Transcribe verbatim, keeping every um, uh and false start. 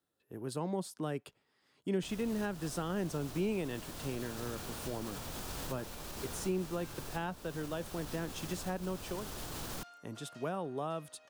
It was almost like, you know, she didn't have designs on being an entertainer or a performer, but it seemed like the path that her life went down, she just had no choice. And just well-loved,